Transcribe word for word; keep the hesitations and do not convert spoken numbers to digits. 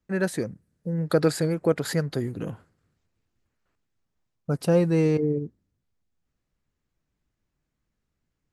generación, un catorce mil cuatrocientos yo creo. ¿Cachai? De,